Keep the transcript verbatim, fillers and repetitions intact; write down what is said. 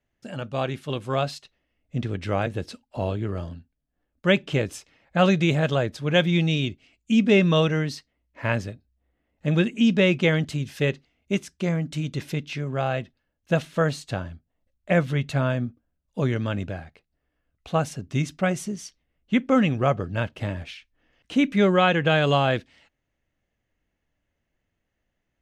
and a body full of rust into a drive that's all your own. Brake kits, L E D headlights, whatever you need, eBay Motors has it. And with eBay Guaranteed Fit, it's guaranteed to fit your ride the first time, every time, or your money back. Plus, at these prices, you're burning rubber, not cash. Keep your ride or die alive